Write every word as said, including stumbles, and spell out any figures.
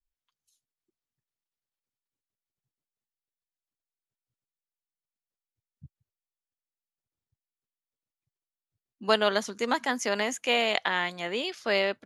Bueno, las últimas canciones que añadí fue